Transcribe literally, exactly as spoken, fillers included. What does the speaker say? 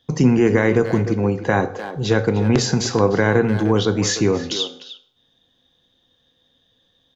No tingué gaire continuïtat, ja que només se'n celebraren dues edicions.